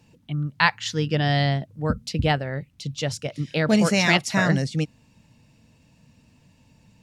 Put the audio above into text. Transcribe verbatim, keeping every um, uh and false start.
and actually going to work together to just get an airport transfer. When you say out of town, do you mean